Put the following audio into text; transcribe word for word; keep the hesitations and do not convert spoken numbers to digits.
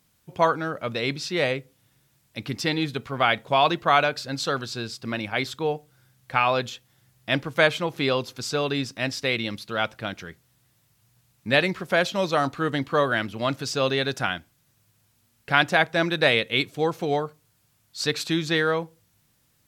partner of the A B C A and continues to provide quality products and services to many high school, college, and professional fields, facilities, and stadiums throughout the country. Netting professionals are improving programs one facility at a time. Contact them today at eight four four, six two zero,